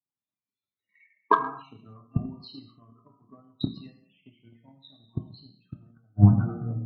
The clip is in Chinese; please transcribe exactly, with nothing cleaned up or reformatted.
它使得服务器和客户端之间实时双向通信成为可能的。